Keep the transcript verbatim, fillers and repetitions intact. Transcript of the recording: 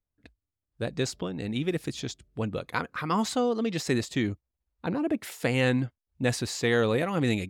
that discipline. And even if it's just one book, I'm, I'm also, let me just say this too. I'm not a big fan necessarily. I don't have anything